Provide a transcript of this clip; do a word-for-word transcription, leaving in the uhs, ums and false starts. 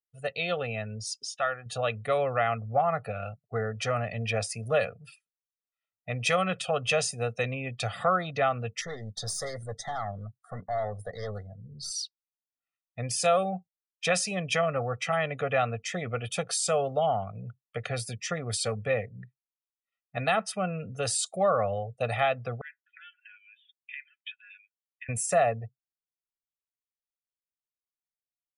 the aliens started to like go around Wanaka where Jonah and Jesse live. And Jonah told Jesse that they needed to hurry down the tree to save the town from all of the aliens. And so Jesse and Jonah were trying to go down the tree, but it took so long because the tree was so big. And that's when the squirrel that had the red nose came up to them and said,